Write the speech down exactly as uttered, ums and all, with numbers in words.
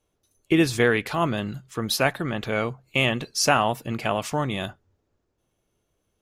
It is very common from Sacramento and south in California.